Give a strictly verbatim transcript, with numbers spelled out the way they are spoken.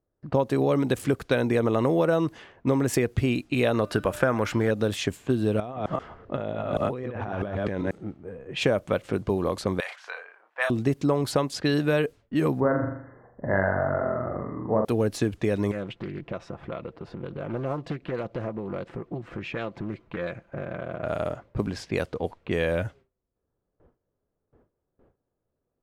i år, men det fluktar en del mellan åren. Normaliserar P E någon typ av femårsmedel tjugofyra. Uh, och är det här verkligen köpvärt för ett bolag som växer väldigt långsamt, skriver Johan. Uh, och att årets utdelning överstiger kassaflödet och så vidare. Men han tycker att det här bolaget får oförtjänt mycket uh, publicitet och uh,